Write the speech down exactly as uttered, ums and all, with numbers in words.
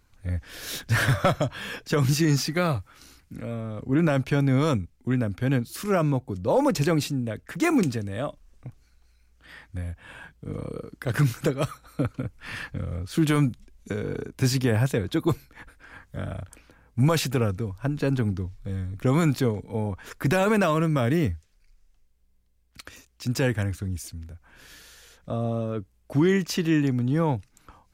예. 정시은 씨가 어, 우리 남편은 우리 남편은 술을 안 먹고 너무 제정신이 나. 그게 문제네요. 네, 어, 가끔 가다가 어, 술 좀 어, 드시게 하세요. 조금 아, 못 마시더라도 한 잔 정도. 예, 그러면 좀 어, 그 다음에 나오는 말이 진짜일 가능성이 있습니다. 어, 구일칠일 님은요.